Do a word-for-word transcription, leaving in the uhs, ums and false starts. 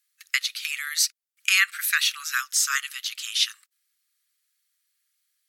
educators, and professionals outside of education.